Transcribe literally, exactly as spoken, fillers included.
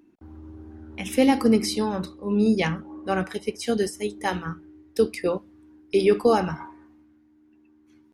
Elle fait la connexion entre Ōmiya, dans la préfecture de Saitama, Tokyo et Yokohama.